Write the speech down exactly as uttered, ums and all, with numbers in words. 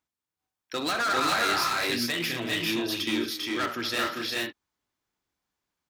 The letter I is conventionally used to represent, represent